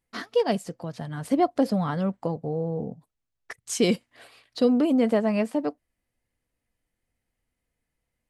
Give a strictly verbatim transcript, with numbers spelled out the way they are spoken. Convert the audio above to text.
한계가 있을 거잖아. 새벽 배송 안 올 거고. 그치? 좀비 있는 세상에 새벽,